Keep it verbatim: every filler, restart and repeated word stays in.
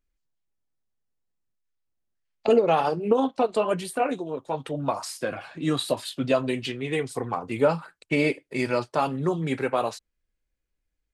Allora, non tanto la magistrale come quanto un master. Io sto studiando ingegneria informatica che in realtà non mi prepara